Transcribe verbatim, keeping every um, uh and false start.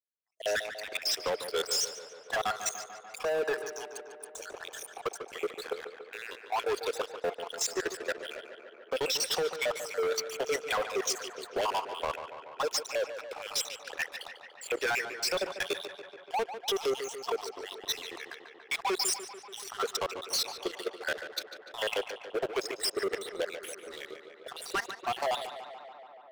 synopsis. And but let's just talk about first, talking about this one. Let's have the past. Again, tell me, what do the results mean to you? It was first time it was something to the parent. What was the experience like for you? Reflect on